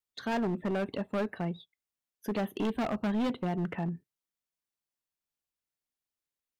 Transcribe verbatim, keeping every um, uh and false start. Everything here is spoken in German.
Strahlung verläuft erfolgreich, sodass Eva operiert werden kann.